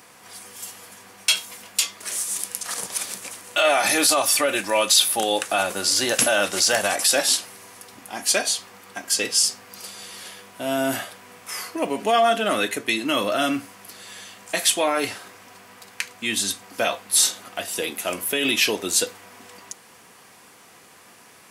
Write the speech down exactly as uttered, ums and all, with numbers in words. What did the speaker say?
Uh, here's our threaded rods for uh, the Z uh, the Z axis. Axis? Axis. Uh, probably. Well, I don't know. They could be no. Um, X Y uses belts, I think. I'm fairly sure the Z.